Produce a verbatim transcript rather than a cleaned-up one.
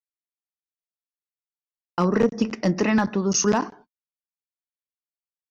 Aurretik entrenatu duzula?